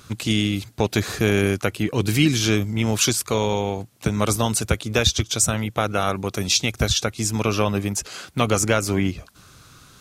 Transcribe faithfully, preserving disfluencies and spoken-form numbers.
po tych takiej odwilży, mimo wszystko ten marznący taki deszczyk czasami pada, albo ten śnieg też taki zmrożony, więc noga z gazu i